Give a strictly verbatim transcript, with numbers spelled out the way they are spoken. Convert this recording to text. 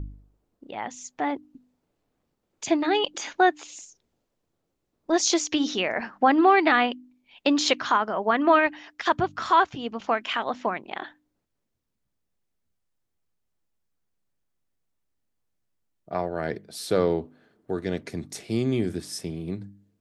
Yes, but tonight, let's let's just be here. One more night in Chicago. One more cup of coffee before California. All right, so we're going to continue the scene